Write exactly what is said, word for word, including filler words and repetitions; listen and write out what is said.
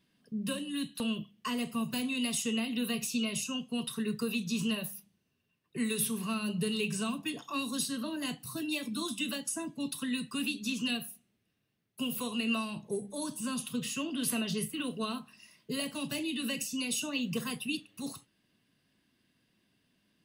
donne le ton à la campagne nationale de vaccination contre le Covid dix-neuf. Le souverain donne l'exemple en recevant la première dose du vaccin contre le Covid dix-neuf. Conformément aux hautes instructions de Sa Majesté le Roi, la campagne de vaccination est gratuite pour